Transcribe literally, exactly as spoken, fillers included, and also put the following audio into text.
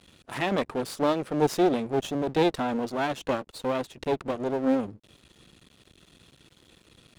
A hammock was slung from the ceiling, which in the daytime was lashed up so as to take but little room.